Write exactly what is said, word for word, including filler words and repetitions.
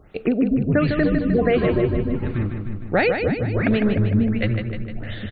It would be so simple to obey him, right? I mean,